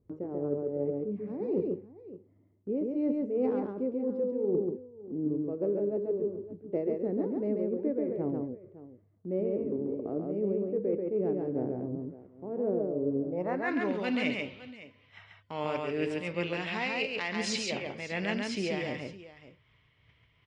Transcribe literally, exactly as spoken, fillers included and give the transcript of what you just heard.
आवाज आया कि हाय यस यस मैं आपके वो जो बगल वाला जो टेरेस है ना, मैं वहीं पे बैठा हूँ, मैं मैं वहीं पे बैठ के गाना गा रहा हूँ और मेरा नाम रोहन है। और उसने बोला हाय आई एम सिया, मेरा नाम सिया है।